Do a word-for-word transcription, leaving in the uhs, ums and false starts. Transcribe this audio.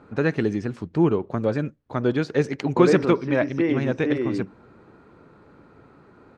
pantalla que les dice el futuro. Cuando hacen, cuando ellos, es un Por eso, concepto, mira, sí, im- sí, imagínate el sí. concepto